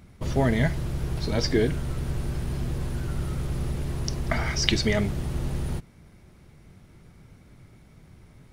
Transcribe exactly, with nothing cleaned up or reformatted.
Four in here, so that's good. Ah, excuse me, I'm